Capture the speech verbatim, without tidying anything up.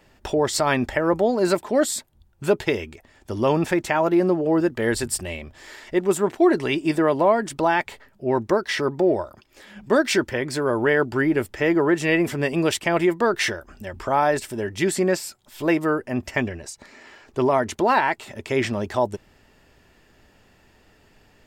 Porcine parable is, of course, the pig, the lone fatality in the war that bears its name. It was reportedly either a large black or Berkshire boar. Berkshire pigs are a rare breed of pig originating from the English county of Berkshire. They're prized for their juiciness, flavor, and tenderness. The large black, occasionally called the